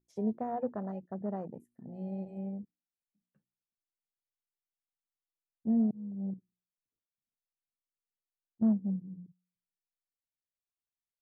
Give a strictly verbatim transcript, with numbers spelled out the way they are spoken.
いち、にかいあるかないかぐらいですかね。うんうんうん。うんうんうん。